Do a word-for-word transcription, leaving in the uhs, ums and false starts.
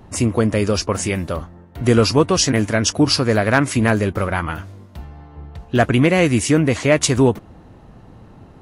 cincuenta y dos por ciento, de los votos en el transcurso de la gran final del programa. La primera edición de G H Duo